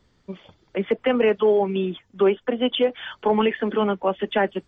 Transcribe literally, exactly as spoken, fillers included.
În septembrie două mii doisprezece, Promolix împreună cu Asociația